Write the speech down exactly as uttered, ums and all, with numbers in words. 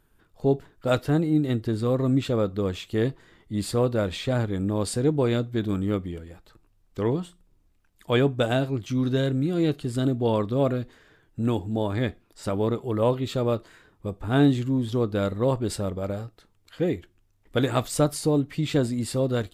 خب قطعا این انتظار را می شود داشت که عیسی در شهر ناصره باید به دنیا بیاید. درست؟ آیا به عقل جور در می آید که زن باردار نه ماهه سوار الاغی شود و پنج روز را در راه به سر برد؟ خیر. ولی هفتصد سال پیش از عیسی در